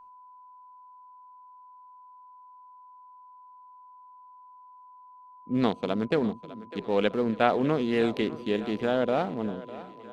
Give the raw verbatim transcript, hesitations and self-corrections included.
No, solamente uno. Tipo, le pregunta a uno y el que, si el que dice la verdad, bueno,